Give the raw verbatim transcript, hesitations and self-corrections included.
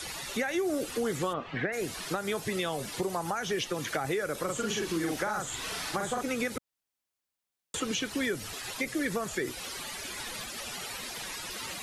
E aí o, o Ivan vem, na minha opinião, por uma má gestão de carreira, para substituir o Cássio, mas só que ninguém substituído. O que, que o Ivan fez?